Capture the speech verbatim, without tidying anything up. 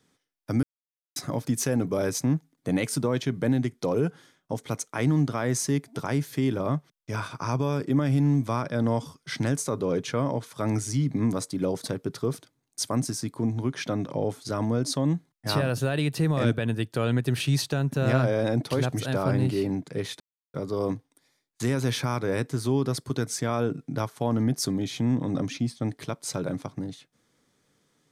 Da müssen wir auf die Zähne beißen. Der nächste Deutsche, Benedikt Doll, auf Platz einunddreißig, drei Fehler. Ja, aber immerhin war er noch schnellster Deutscher auf Rang sieben, was die Laufzeit betrifft. zwanzig Sekunden Rückstand auf Samuelsson. Ja. Tja, das leidige Thema bei Benedikt Doll mit dem Schießstand. Da ja, er enttäuscht mich dahingehend echt. Also sehr, sehr schade. Er hätte so das Potenzial, da vorne mitzumischen und am Schießstand klappt es halt einfach nicht.